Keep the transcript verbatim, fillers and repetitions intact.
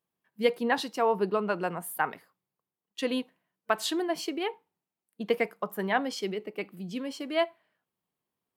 w jaki nasze ciało wygląda dla nas samych. Czyli patrzymy na siebie i tak jak oceniamy siebie, tak jak widzimy siebie,